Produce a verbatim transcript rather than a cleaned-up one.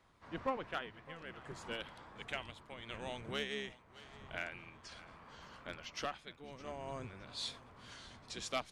You probably can't even hear me because the, the camera's pointing the wrong way, and and there's traffic going on, and it's just after